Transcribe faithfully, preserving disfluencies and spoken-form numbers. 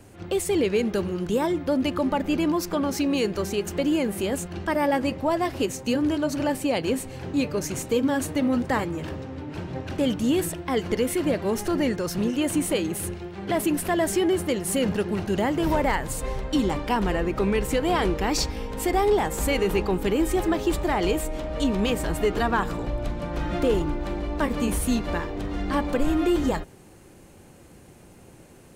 Es el evento mundial donde compartiremos conocimientos y experiencias para la adecuada gestión de los glaciares y ecosistemas de montaña. Del diez al trece de agosto del dos mil dieciséis, las instalaciones del Centro Cultural de Huaraz y la Cámara de Comercio de Ancash serán las sedes de conferencias magistrales y mesas de trabajo. Ven, participa, aprende y actúa.